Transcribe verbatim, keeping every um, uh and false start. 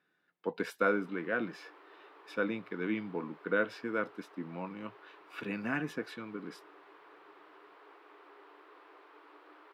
potestades legales. Es alguien que debe involucrarse, dar testimonio, frenar esa acción del Estado.